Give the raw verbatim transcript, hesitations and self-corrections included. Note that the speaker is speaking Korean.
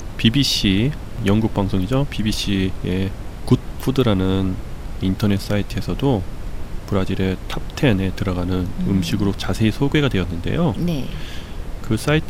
비비씨 영국 방송이죠. 비비씨의 굿푸드라는 인터넷 사이트에서도 브라질의 탑 텐에 들어가는 음. 음식으로 자세히 소개가 되었는데요. 네. 그 사이트